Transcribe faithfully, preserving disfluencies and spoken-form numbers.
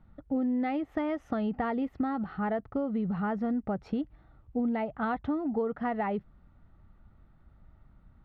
उन्नाइस सय सैँतालिसमा भारतको विभाजनपछि उनलाई आठौँ गोर्खा राइफल